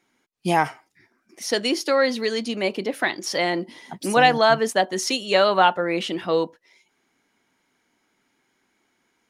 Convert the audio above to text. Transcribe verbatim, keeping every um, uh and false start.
Yeah. So these stories really do make a difference. And, and what I love is that the C E O of Operation Hope